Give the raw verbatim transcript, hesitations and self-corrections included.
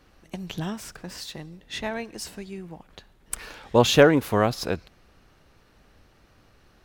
And last question, sharing is for you what? Well, sharing for us at